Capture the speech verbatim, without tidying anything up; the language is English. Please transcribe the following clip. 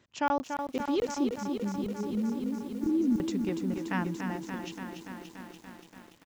Charles, if you see to give the fans message,